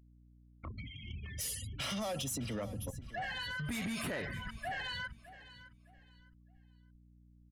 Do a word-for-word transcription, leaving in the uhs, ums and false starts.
I just interrupted. B B K.